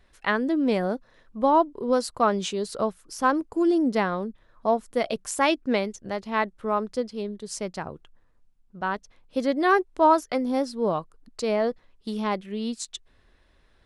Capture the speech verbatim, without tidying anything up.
and the mill, Bob was conscious of some cooling down of the excitement that had prompted him to set out. But he did not pause in his walk till he had reached